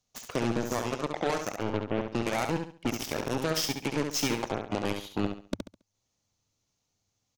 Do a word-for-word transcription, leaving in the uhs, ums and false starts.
können besondere Kurse angeboten werden, die sich an unterschiedliche Zielgruppen richten.